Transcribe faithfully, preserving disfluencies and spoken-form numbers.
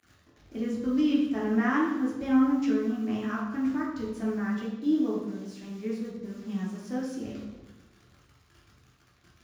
It is believed that a man who has been on a journey may have contracted some magic evil from the strangers with whom he has associated.